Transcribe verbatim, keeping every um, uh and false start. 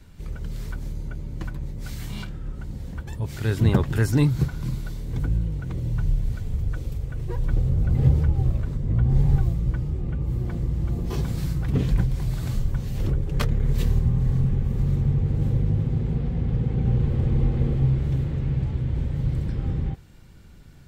Oprezný, oprezný.